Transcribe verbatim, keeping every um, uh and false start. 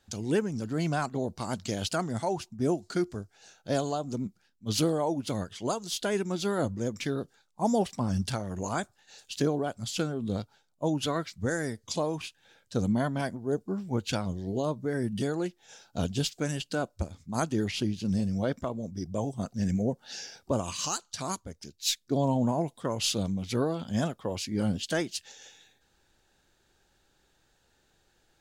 to Living the Dream Outdoor podcast. I'm your host, Bill Cooper. I love the Missouri Ozarks. Love the state of Missouri. I've lived here almost my entire life. Still right in the center of the Ozarks, very close to the Merrimack River, which I love very dearly. I just finished up uh, my deer season anyway. Probably won't be bow hunting anymore. But a hot topic that's going on all across uh, Missouri and across the United States